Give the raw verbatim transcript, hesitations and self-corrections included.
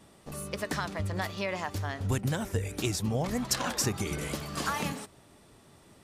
It's a conference. I'm not here to have fun. But nothing is more intoxicating. I am